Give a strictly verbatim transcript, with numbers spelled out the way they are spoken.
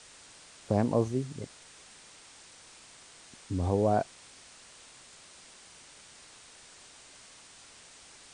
فاهم قصدي؟ ما هو